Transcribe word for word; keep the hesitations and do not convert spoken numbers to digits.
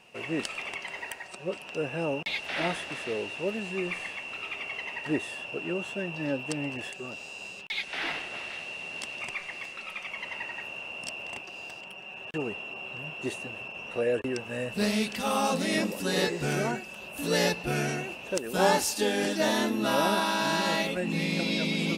This. What the hell? Ask yourselves, what is this? This, what you're seeing now doing this way. Really, distant cloud here and there. They call him Flipper, Flipper, faster than lightning.